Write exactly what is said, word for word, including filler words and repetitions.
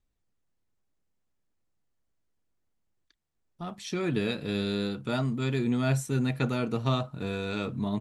Abi şöyle, e, ben böyle üniversite ne kadar daha e, mantıklı